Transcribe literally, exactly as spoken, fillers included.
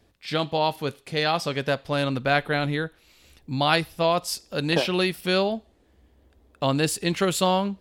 jump off with Chaos. I'll get that playing on the background here. My thoughts initially, okay. Phil, on this intro song,